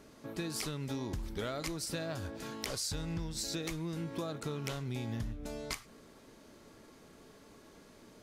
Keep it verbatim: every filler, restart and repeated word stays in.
Te să-mi duc dragostea, ca să nu se întoarcă la mine.